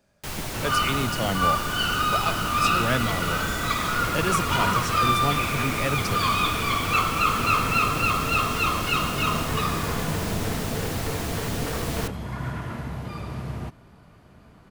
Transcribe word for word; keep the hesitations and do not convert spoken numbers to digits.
That's anytime rock. Well, it's grandma rock. It is a playlist. It is one that can be added to.